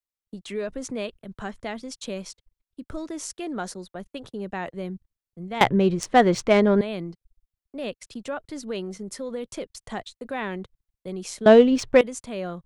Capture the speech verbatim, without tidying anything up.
He drew up his neck and puffed out his chest. He pulled his skin muscles by thinking about them, and that made his feathers stand on end. Next, he dropped his wings until their tips touched the ground. Then he slowly spread his tail.